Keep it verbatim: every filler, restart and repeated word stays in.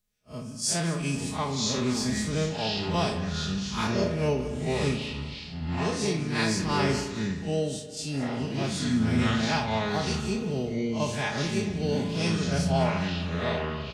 of the Center East Power Services for them, but I don't know really what they maximize Bulls team look like right now. Are they capable of that? Are they capable of playing the best ball?